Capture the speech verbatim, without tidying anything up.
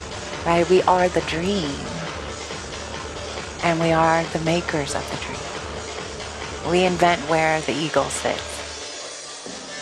right? We are the dream, and we are the makers of the dream. We invent where the eagle sits.